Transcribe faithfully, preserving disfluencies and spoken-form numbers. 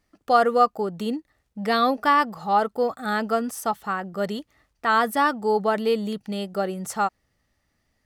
पर्वको दिन, गाउँका घरको आँगन सफा गरी ताजा गोबरले लिप्ने गरिन्छ।